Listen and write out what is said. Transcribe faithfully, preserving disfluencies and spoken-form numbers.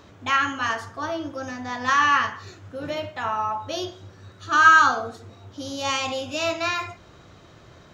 Don Bosco in Gunadala. Today topic house. Here is a nest